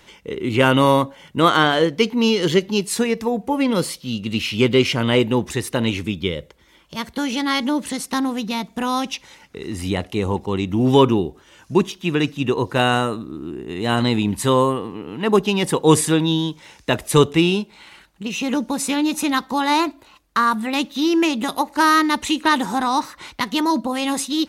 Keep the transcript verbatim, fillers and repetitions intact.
Že ano, no a teď mi řekni, co je tvou povinností, když jedeš a najednou přestaneš vidět. Jak to, že najednou přestanu vidět? Proč? Z jakéhokoliv důvodu. Buď ti vletí do oka, já nevím co, nebo ti něco oslní, tak co ty? Když jedu po silnici na kole a vletí mi do oka například hroch, tak je mou povinností